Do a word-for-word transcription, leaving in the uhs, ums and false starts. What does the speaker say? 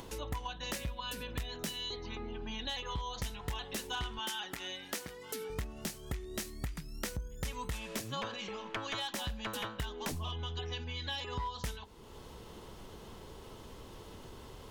So for the day one me message me na yo so no kwate tamaje. Ibu bibi sorry yo kuya kami nanda ko koma kase me na yo so no